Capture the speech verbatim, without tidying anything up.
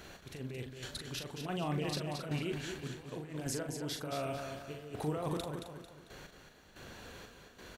gutembera twe gushaka umwanya wa mbere cyangwa kabiri uburenganzira bwo gushika kura aho